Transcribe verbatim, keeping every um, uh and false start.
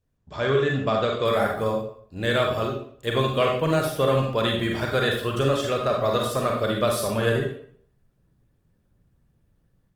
violin ବାଦକ ରାଗ, ନେରଭଲ ଏବଂ କଳ୍ପନାସ୍ୱରମ୍ ପରି ବିଭାଗରେ ସୃଜନଶୀଳତା ପ୍ରଦର୍ଶନ କରିବା ସମୟରେ